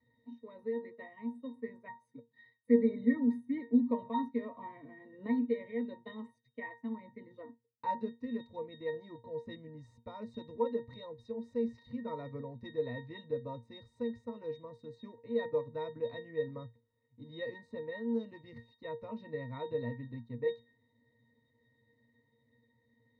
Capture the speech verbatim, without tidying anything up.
choisir des terrains sur ces axes-là. C'est des lieux aussi où on pense qu'il y a un, un intérêt de densification intelligente. Adopté le trois mai dernier au conseil municipal, ce droit de préemption s'inscrit dans la volonté de la ville de bâtir cinq cents logements sociaux et abordables annuellement. Il y a une semaine, le vérificateur général de la ville de Québec